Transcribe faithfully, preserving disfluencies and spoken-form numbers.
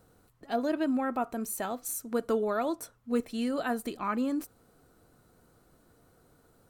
a little bit more about themselves with the world, with you as the audience.